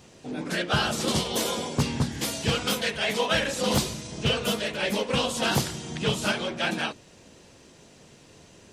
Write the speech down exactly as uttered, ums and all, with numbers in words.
Un repaso, yo no te traigo versos, yo no te traigo prosa, yo salgo en carnaval.